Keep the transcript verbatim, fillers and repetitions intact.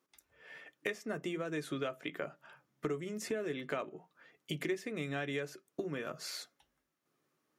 Es nativa de Sudáfrica, Provincia del Cabo, y crecen en áreas húmedas.